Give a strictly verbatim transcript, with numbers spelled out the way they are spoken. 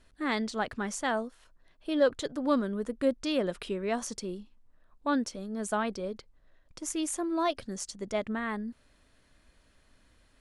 and, like myself, he looked at the woman with a good deal of curiosity, wanting, as I did, to see some likeness to the dead man.